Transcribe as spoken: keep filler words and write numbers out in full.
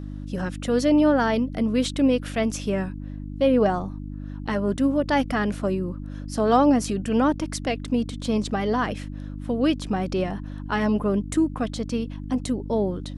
You have chosen your line and wish to make friends here. Very well. I will do what I can for you, so long as you do not expect me to change my life, for which, my dear, I am grown too crotchety and too old.